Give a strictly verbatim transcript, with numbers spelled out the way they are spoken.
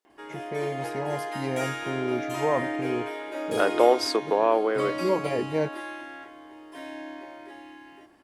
Je fais une séance qui est un peu, tu vois, un peu, heu, Intense ou quoi? Ouais, ouais. non, bah, bien